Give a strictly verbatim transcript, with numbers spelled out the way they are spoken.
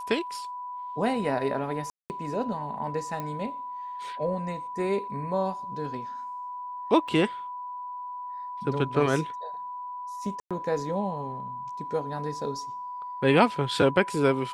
Astérix? Ouais, il y a, alors il y a cinq épisodes en, en dessin animé. On était mort de rire. Ok, ça peut Donc, être pas bah, mal. si t'as si t'as l'occasion, euh, tu peux regarder ça aussi. Bah grave, je savais pas qu'ils avaient